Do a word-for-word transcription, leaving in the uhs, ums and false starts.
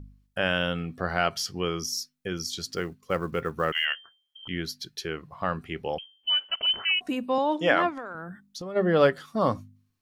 and perhaps was is just a clever bit of rhetoric used to harm people. People, yeah. Never. So whenever you're like, huh,